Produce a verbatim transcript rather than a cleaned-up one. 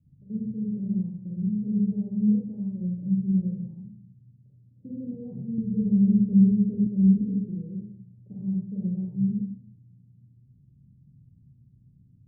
increase interaction can drive more traffic and convert more. So you know what? We designed similar social media tools to add share buttons,